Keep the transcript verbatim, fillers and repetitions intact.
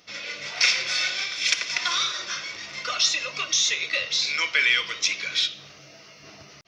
Ah, casi lo consigues. No peleo con chicas.